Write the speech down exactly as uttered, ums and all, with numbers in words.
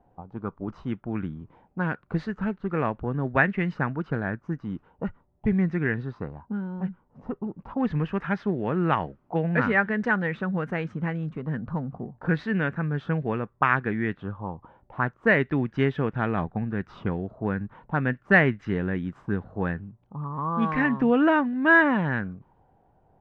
啊，这个不弃不离。那可是他这个老婆呢，完全想不起来自己，哎，对面这个人是谁啊？嗯，哎，他他为什么说他是我老公啊？而且要跟这样的人生活在一起，他一定觉得很痛苦。可是呢，他们生活了八个月之后，她再度接受她老公的求婚，他们再结了一次婚。哦，你看多浪漫。